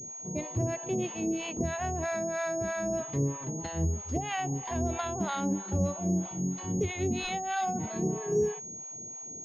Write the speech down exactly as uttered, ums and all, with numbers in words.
Kentucky girl, just come on home to you.